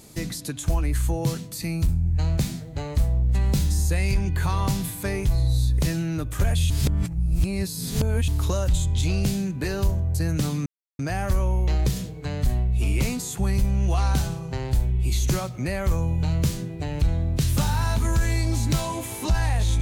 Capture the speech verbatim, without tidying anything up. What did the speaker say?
six to twenty fourteen. Same calm face in the pressure. His clutch gene built in the marrow. He ain't swing wild, he struck narrow.